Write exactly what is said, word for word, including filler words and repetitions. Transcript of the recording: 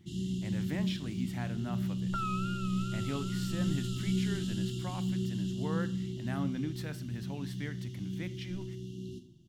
And eventually he's had enough of it. And he'll send his preachers and his prophets and his word, and now in the New Testament, his Holy Spirit, to convict you